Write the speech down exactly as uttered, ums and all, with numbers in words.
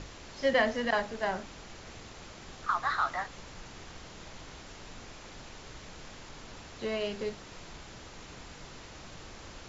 是的，是的，是的。好的，好的。对对。